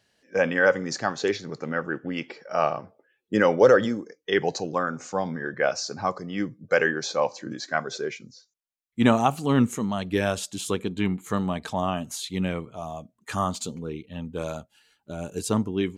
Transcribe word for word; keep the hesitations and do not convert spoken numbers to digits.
and you're having these conversations with them every week, um, you know, what are you able to learn from your guests, and how can you better yourself through these conversations? You know, I've learned from my guests just like I do from my clients, you know, uh, constantly. And uh, uh, it's unbelievable